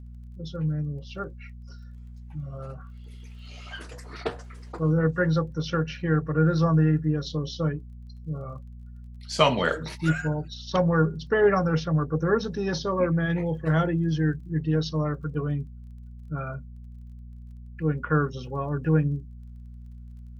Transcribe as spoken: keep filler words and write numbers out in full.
What's our manual search? Uh, so there it brings up the search here, but it is on the A V S O site. Uh, somewhere. Defaults, somewhere. It's buried on there somewhere, but there is a D S L R manual for how to use your, your D S L R for doing uh, doing curves as well, or doing